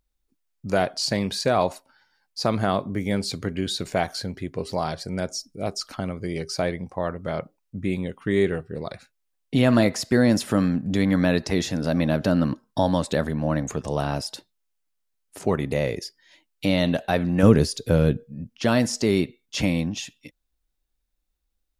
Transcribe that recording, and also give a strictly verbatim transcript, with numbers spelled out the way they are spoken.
that same self somehow begins to produce effects in people's lives. And that's that's kind of the exciting part about being a creator of your life. Yeah, my experience from doing your meditations, I mean, I've done them almost every morning for the last forty days. And I've noticed a giant state change